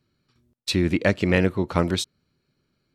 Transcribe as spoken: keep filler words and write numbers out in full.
to the ecumenical conversation